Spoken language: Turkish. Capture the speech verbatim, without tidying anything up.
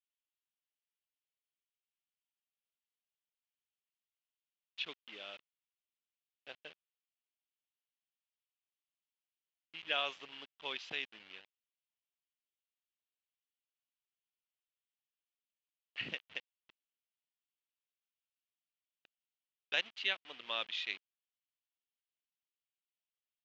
Çok iyi ya. Bir lazımlık koysaydın ya. Ben hiç yapmadım abi şey.